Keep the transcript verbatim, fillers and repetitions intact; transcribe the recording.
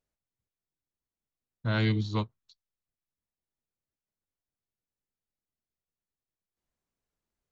ايوه بالظبط.